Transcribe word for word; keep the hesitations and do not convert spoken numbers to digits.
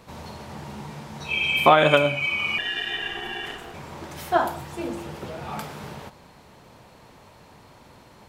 Fire her. Fuck, seriously.